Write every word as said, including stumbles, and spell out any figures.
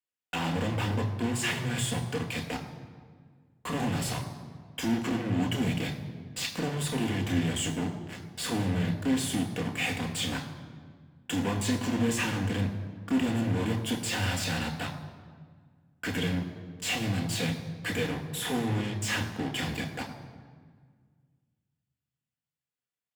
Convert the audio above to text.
아무런 방법도 사용할 수 없도록 했다. 그러고 나서 두 그룹 모두에게 시끄러운 소리를 들려주고 소음을 끌 수 있도록 해뒀지만 두 번째 그룹의 사람들은 끄려는 노력조차 하지 않았다. 그들은 체념한 채 그대로 소음을 참고 견뎠다.